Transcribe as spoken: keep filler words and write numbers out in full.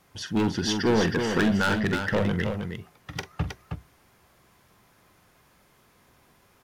will destroy the free market economy.